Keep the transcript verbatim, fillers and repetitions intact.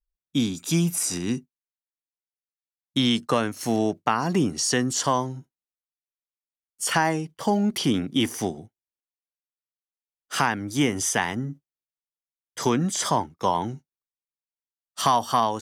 易基詞，以乾夫把令生瘡，猜通庭一府，喊燕山，屯闖港，浩浩